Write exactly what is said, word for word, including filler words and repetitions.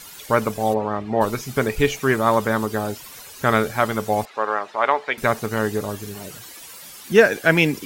spread the ball around more. This has been a history of Alabama guys kind of having the ball spread around. So I don't think that's a very good argument either. Yeah, I mean,